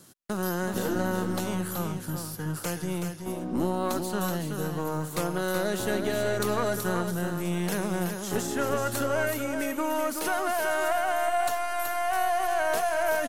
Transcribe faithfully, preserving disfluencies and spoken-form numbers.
دلم میخواد خسته خدیم معتایده بافمش اگر بازم ببینم چشاتو ای میبوسمش